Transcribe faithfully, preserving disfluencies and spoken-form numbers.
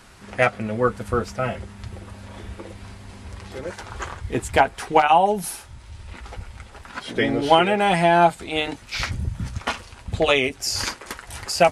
happened to work the first time. It's got twelve stainless one steel. and a half inch plates